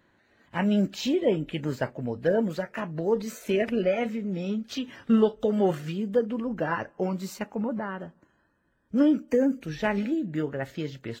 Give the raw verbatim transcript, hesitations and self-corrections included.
A mentira em que nos acomodamos acabou de ser levemente locomovida do lugar onde se acomodara. No entanto, já li biografias de pessoas